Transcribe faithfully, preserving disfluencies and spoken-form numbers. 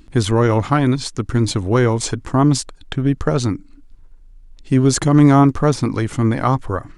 His Royal Highness the Prince of Wales had promised to be present. He was coming on presently from the opera.